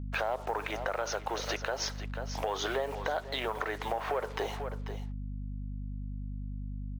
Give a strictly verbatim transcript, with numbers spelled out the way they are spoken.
por guitarras acústicas, voz lenta y un ritmo fuerte.